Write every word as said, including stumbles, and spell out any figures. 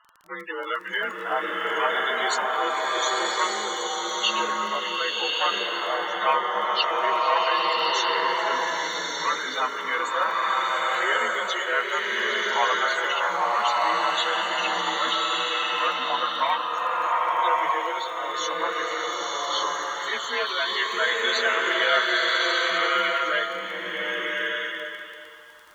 Spring development and identification of the storefront, store like open start from the store in front and what is happening here is that here you can see that the column has fixed commerce, we have said fixed commerce, but on the top the behavior is somewhat different. So if we are running it like this and we are